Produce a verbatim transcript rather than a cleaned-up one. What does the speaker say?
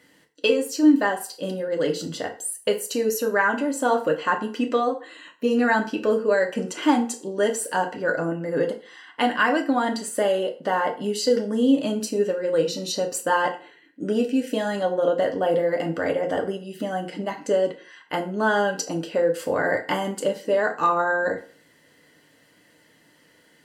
is to invest in your relationships. It's to surround yourself with happy people. Being around people who are content lifts up your own mood. And I would go on to say that you should lean into the relationships that leave you feeling a little bit lighter and brighter, that leave you feeling connected and loved and cared for. And if there are